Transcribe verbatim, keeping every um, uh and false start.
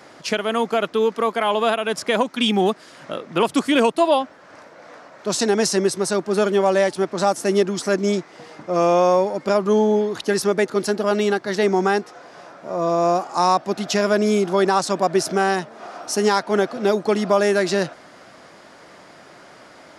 červenou kartu pro královéhradeckého Klímu. Bylo v tu chvíli hotovo? To si nemyslím, my jsme se upozorňovali, ať jsme pořád stejně důslední. Uh, opravdu chtěli jsme být koncentrovaní na každý moment uh, a po té červený dvojnásob, aby jsme se nějak ne- neukolíbali, takže